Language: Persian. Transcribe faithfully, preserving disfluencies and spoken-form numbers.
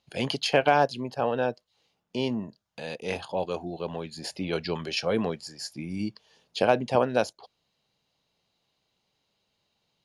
و اینکه چقدر میتواند این احقاق حقوق محیط زیستی یا جنبش‌های محیط زیستی چقدر میتواند از